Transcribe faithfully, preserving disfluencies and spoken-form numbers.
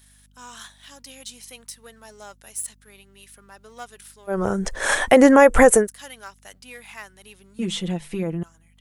Ah, how dared you think to win my love by separating me from my beloved Florimond, and in my presence cutting off that dear hand that even you should have feared and honored?